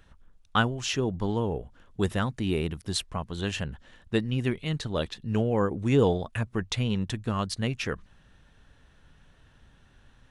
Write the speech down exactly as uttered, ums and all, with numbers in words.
I will show below, without the aid of this proposition, that neither intellect nor will appertain to God's nature.